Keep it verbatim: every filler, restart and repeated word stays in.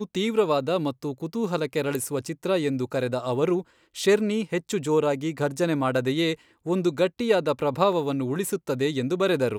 ತೀವ್ರವಾದ ಮತ್ತು ಕುತೂಹಲ ಕೆರಳಿಸುವ ಚಿತ್ರ ಎಂದು ಕರೆದ ಅವರು, ಶೆರ್ನಿ ಹೆಚ್ಚು ಜೋರಾಗಿ ಘರ್ಜನೆ ಮಾಡದೆಯೇ ಒಂದು ಗಟ್ಟಿಯಾದ ಪ್ರಭಾವವನ್ನು ಉಳಿಸುತ್ತದೆ ಎಂದು ಬರೆದರು.